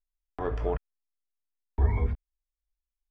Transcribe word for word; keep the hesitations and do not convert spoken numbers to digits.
report removed.